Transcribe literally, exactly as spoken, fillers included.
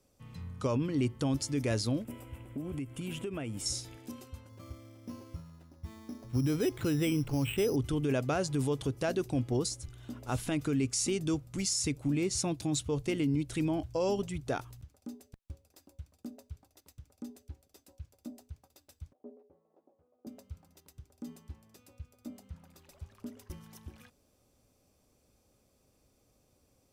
comme les tentes de gazon ou des tiges de maïs. Vous devez creuser une tranchée autour de la base de votre tas de compost afin que l'excès d'eau puisse s'écouler sans transporter les nutriments hors du tas.